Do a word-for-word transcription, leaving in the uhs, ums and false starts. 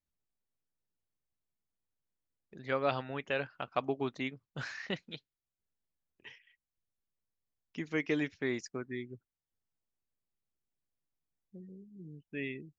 Ele jogava muito, era? Acabou contigo. O que foi que ele fez contigo? Não sei.